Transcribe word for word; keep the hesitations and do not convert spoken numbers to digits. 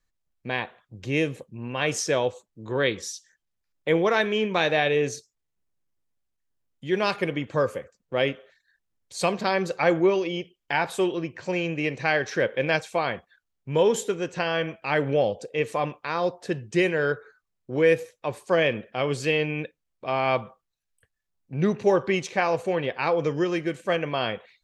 Matt, give myself grace. And what I mean by that is you're not going to be perfect, right? Sometimes I will eat absolutely clean the entire trip, and that's fine. Most of the time I won't. If I'm out to dinner with a friend, I was in uh, Newport Beach, California, out with a really good friend of mine.